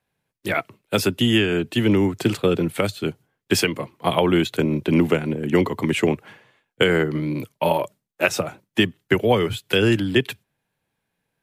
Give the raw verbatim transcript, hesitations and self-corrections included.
Ja, altså de, de vil nu tiltræde den første december og afløse den, den nuværende Juncker-kommission. Øhm, og altså, det beror jo stadig lidt